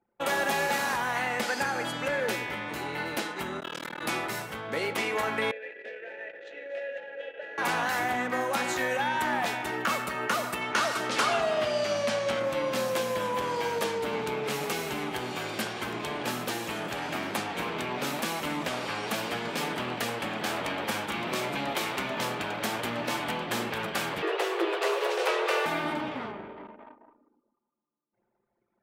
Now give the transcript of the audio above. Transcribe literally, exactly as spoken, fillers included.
But now it's blue. Maybe one day. But what should I?